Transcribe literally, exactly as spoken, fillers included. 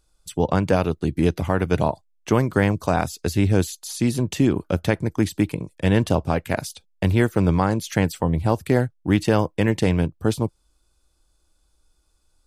will undoubtedly be at the heart of it all. Join Graham Class as he hosts Season two of Technically Speaking, an Intel podcast, and hear from the minds transforming healthcare, retail, entertainment, personal